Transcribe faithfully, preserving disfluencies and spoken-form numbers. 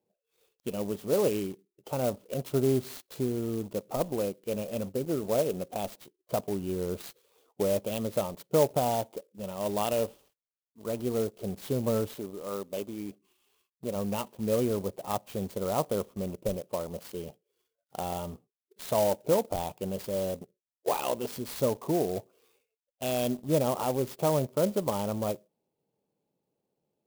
you know, was really kind of introduced to the public in a, in a bigger way in the past couple years with Amazon's PillPack. You know, a lot of regular consumers who are maybe, you know, not familiar with the options that are out there from independent pharmacy um, saw PillPack and they said, wow, this is so cool. And, you know, I was telling friends of mine, I'm like,